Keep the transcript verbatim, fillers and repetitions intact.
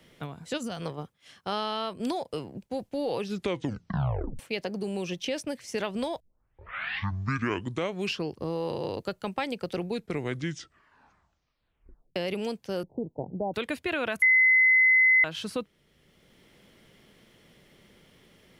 Все заново. А, но по, по результатам, я так думаю, уже честных, все равно Берег, да, вышел э, как компания, которая будет проводить э, ремонт э, цирка. Да. Только в первый раз шестьсот